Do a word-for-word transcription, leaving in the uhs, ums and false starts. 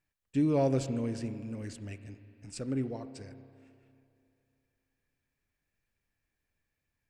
do all this noisy noise making, and somebody walks in.